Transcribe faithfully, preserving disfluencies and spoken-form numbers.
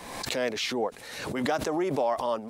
kind of short. We've got the rebar on